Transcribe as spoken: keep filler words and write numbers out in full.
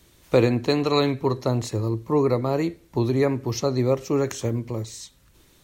Per entendre la importància del programari podríem posar diversos exemples.